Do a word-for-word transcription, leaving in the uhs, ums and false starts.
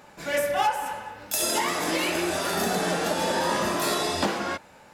Christmas?